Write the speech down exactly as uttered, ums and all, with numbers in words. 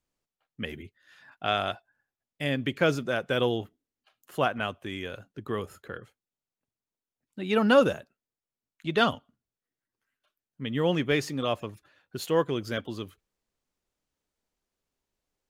maybe. Uh, and because of that, that'll flatten out the uh, the growth curve. You don't know that. You don't. I mean, you're only basing it off of historical examples of